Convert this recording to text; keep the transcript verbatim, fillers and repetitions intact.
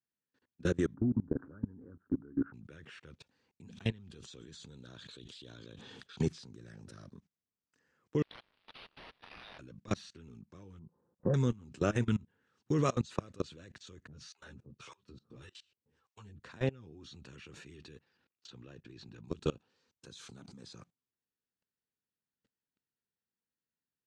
Da der Boom der kleinen erzgebirgischen Bergstadt in einem der verrissenen Nachkriegsjahre schnitzen gelernt haben. Wohl alle basteln und bauen, hämmern und leimen, wohl war uns Vaters Werkzeugkasten ein vertrautes Reich, und in keiner Hosentasche fehlte, zum Leidwesen der Mutter, das Schnappmesser.